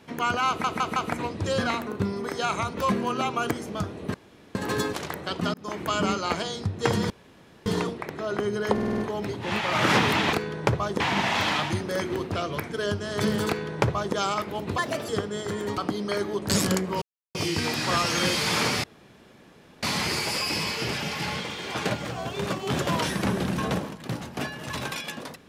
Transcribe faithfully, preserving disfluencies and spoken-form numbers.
para la frontera, viajando por la marisma, cantando para la gente, un alegre con mi compadre. Vaya, a mí me gustan los trenes, vaya compadre tiene, a mí me gusta el con mi compadre.